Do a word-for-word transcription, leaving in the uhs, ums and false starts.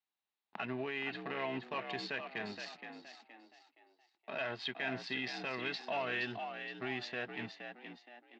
and wait for around thirty seconds. As you can see, service oil reset in